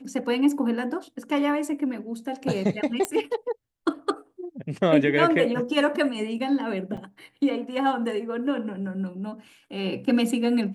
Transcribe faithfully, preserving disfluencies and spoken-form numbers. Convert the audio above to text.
¿Se pueden escoger las dos? Es que hay a veces que me gusta el que sea Messi. No, Hay yo días creo donde que yo quiero que me digan la verdad. Y hay días donde digo, no, no, no, no, no, eh, que me sigan el